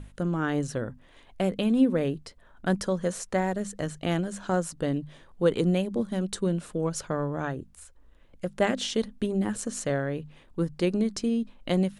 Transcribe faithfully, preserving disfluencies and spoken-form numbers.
the miser, at any rate until his status as Anna's husband would enable him to enforce her rights. If that should be necessary, with dignity and